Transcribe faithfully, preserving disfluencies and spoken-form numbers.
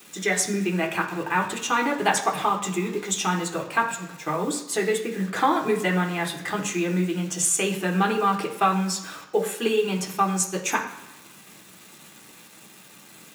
suggest moving their capital out of China, but that's quite hard to do because China's got capital controls. So those people who can't move their money out of the country are moving into safer money market funds or fleeing into funds that trap